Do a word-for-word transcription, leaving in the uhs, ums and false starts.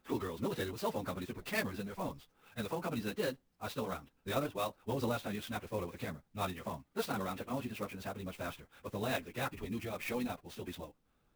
schoolgirls, military with cell phone companies who put cameras in their phones. And the phone companies that did are still around. The others, well, when was the last time you snapped a photo with a camera? Not in your phone. This time around, technology disruption is happening much faster. But the lag, the gap between new jobs showing up will still be slow.